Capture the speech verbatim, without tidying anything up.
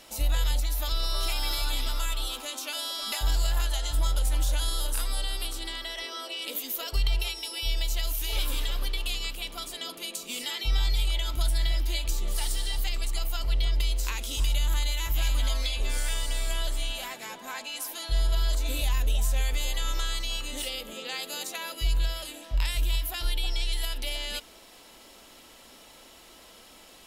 Sit by my shit's phone. Came in the game, I'm already in control. Don't fuck with hoes, I just want but some shows. I'm on a mission, I know they won't get it. If you fuck with the gang, then we aim at your fit. If you not with the gang, I can't post no pictures. You not even my nigga, don't post no them pictures. Such as the favorites, go fuck with them bitches. I keep it a hundred, I fuck with them niggas. Around the Rosie, I got pockets full of O G. Yeah, I be serving all my niggas. They be like, go shot with Chloe. I can't fuck with these niggas up there.